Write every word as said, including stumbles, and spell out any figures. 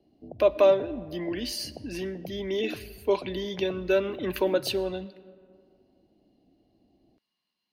Papadimoulis sind die mir vorliegenden Informationen.